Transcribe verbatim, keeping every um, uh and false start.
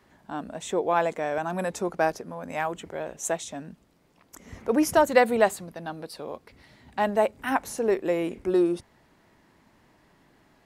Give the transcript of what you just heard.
um, a short while ago, and I'm going to talk about it more in the algebra session. But we started every lesson with the number talk, and they absolutely blew